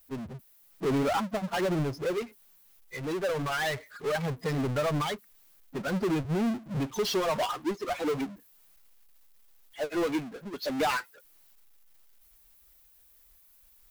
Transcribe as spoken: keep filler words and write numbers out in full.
جدا. وبيبقى احسن حاجه بالنسبه لي ان انت لو معاك واحد تاني بيتدرب معاك يبقى انتوا الاثنين بتخشوا ورا بعض، دي بتبقى حلوه جدا حلوه جدا وتشجعك.